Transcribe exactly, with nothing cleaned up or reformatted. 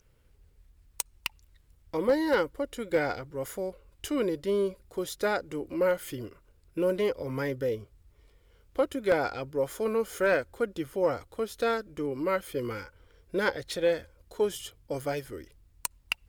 Ɔman a Portugal aborɔfo too ne din Costa do Marfim no ne ɔman bɛn. Portugal aborɔfo no frɛ Cote d'Ivoire Costa do Marfim a na ɛkyerɛ Coast of Ivory.